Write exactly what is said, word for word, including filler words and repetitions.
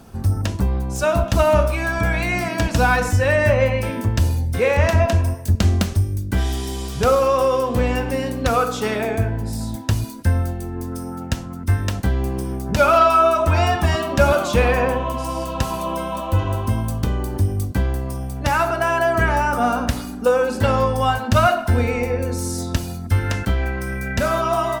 So plug your ears, I say, yeah. No women, no chairs. No women, no chairs. Now Bananarama lures no one but queers.